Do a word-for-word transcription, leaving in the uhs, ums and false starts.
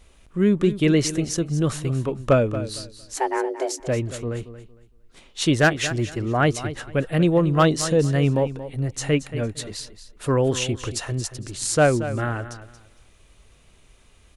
Ruby Gillis thinks of nothing but bows, said Anne disdainfully. She's actually delighted when anyone writes her name up in a take notice, for all she pretends to be so mad.